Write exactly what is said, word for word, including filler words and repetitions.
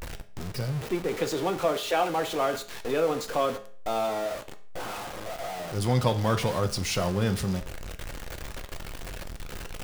Okay. I think because there's one called Shaolin Martial Arts, and the other one's called. Uh, uh, there's one called Martial Arts of Shaolin from the.